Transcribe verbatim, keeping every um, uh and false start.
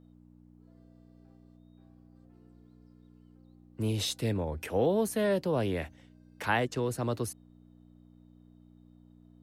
にしても強制とはいえ、会長様と